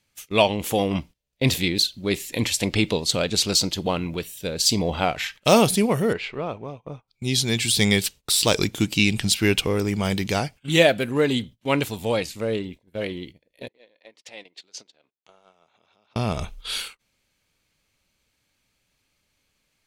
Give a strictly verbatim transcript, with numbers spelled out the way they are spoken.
long form interviews with interesting people. So I just listened to one with uh, Seymour Hersh. Oh, Seymour Hersh. Wow, wow, wow. He's an interesting, slightly kooky and conspiratorially minded guy. Yeah, but really wonderful voice. Very, very entertaining to listen to him. Ah.